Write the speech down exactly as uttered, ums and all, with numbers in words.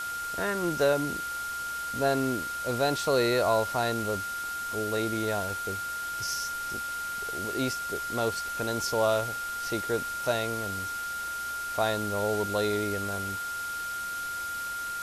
And um, then eventually I'll find the, the lady on the, the, the eastmost peninsula secret thing and find the old lady, and then